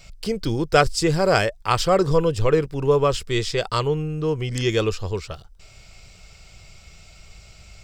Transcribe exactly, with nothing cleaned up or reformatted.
কিন্তু তার চেহারায় আষাঢ়ঘন ঝড়ের পূর্বাভাস পেয়ে সে আনন্দ মিলিয়ে গেল সহসা